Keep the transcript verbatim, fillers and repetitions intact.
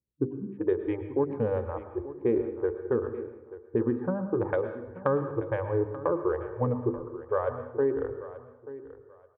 The fugitive being fortunate enough to escape their search, they return to the house and charge the family of harboring one of the prescribed traitors.